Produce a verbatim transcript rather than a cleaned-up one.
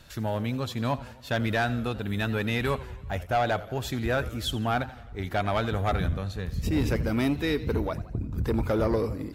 próximo domingo, sino ya mirando, terminando enero, ahí estaba la posibilidad y sumar el Carnaval de los Barrios, entonces. Sí, exactamente, pero bueno, tenemos que hablarlo